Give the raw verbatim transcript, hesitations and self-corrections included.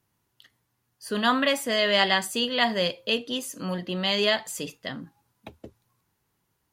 Su nombre se debe a las siglas de X Multimedia System.